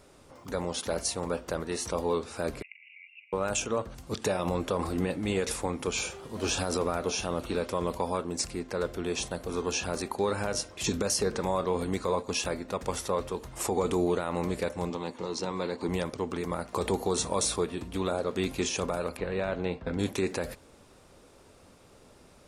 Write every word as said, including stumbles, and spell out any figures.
demonstráción vettem részt, ahol felkészülésre. Ott elmondtam, hogy miért fontos Orosháza városának, illetve annak a harminckét településnek az Orosházi Kórház. Kicsit beszéltem arról, hogy mik a lakossági tapasztalatok, fogadóórámon miket mondanak le az emberek, hogy milyen problémákat okoz az, hogy Gyulára, Békéscsabára kell járni, műtétek.